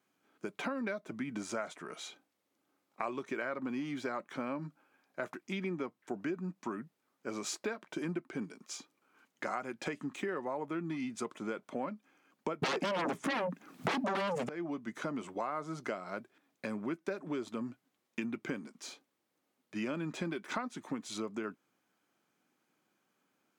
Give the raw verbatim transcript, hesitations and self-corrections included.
that turned out to be disastrous. I look at Adam and Eve's outcome after eating the forbidden fruit as a step to independence. God had taken care of all of their needs up to that point, but by eating the fruit, they believed they would become as wise as God, and with that wisdom, independence. The unintended consequences of their